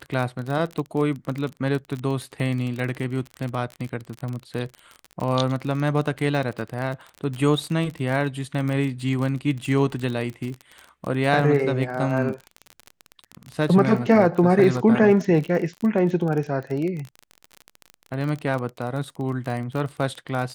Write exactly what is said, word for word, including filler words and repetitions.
Class में था, तो कोई मतलब मेरे उतने दोस्त थे नहीं, लड़के भी उतने बात नहीं करते थे मुझसे। और मतलब मैं बहुत अकेला रहता था यार। तो ज्योत्सना ही थी यार जिसने मेरी जीवन की ज्योत जलाई थी। और यार अरे मतलब एकदम यार, तो सच में, मतलब क्या मतलब मैं तुम्हारे सच स्कूल बता रहा हूँ। टाइम से है क्या? स्कूल टाइम से तुम्हारे साथ है ये? अरे मैं क्या बता रहा हूँ, स्कूल टाइम से और फर्स्ट क्लास